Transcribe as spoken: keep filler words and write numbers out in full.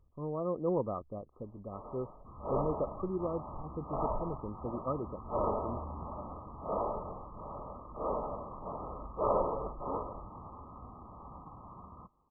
"Oh, I don't know about that," said the doctor. "They make up pretty large packages of chemicals for the Arctic expeditions."